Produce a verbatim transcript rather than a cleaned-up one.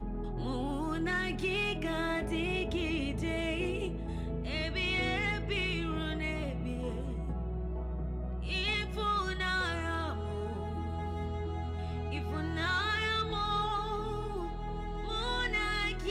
Muna kika tiki day, ebi ebi run ebi. Ifuna yamu, ifuna.